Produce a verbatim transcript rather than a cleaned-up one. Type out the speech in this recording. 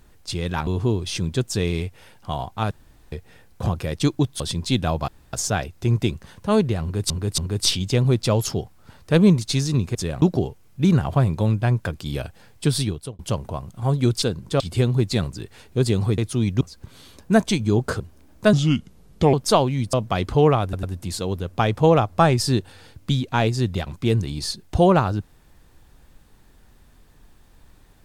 一个人好好想足济，吼啊，看起来就有甚至流目屎等等，它会两个整个整个期间会交错。但是其实你可以这样，如果你哪发现讲咱自己啊，就是有这种状况，然后有整叫几天会这样子，有几天会注意路，那就有可能。但是到躁郁到 bipolar 的它的 disorder， bipolar bi 是 bi 是两边的意思 ，polar 是